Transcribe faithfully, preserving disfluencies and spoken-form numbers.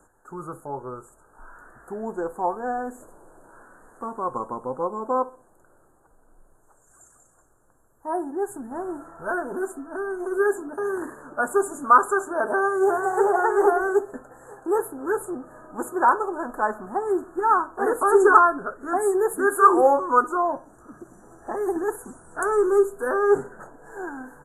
To the forest. To the forest. Ba ba ba ba ba ba ba ba. Hey, listen, hey. Hey, listen, hey, listen, hey. Was ist das Master-Schwert? Hey, hey, hey, hey. Listen, listen. Du musst mit anderen angreifen. Hey, ja. Hey, falsch an. Hey, listen. Jetzt nach oben und so. Hey, listen. Hey, Licht, hey.